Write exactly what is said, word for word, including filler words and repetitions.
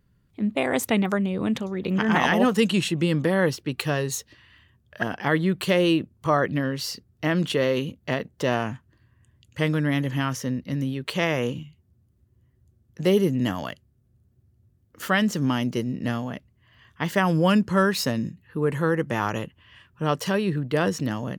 Embarrassed I never knew until reading your novel. I, I don't think you should be embarrassed because uh, our U K partners, M J at uh, Penguin Random House in, in the U K, they didn't know it. Friends of mine didn't know it. I found one person who had heard about it, but I'll tell you who does know it.